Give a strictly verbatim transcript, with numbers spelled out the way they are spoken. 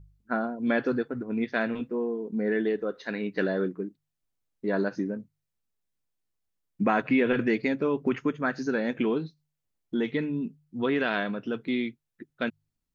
हाँ, मैं तो देखो धोनी फैन हूँ, तो मेरे लिए तो अच्छा नहीं चला है बिल्कुल ये वाला सीजन। बाकी अगर देखें तो कुछ कुछ मैचेस रहे हैं क्लोज, लेकिन वही रहा है मतलब कि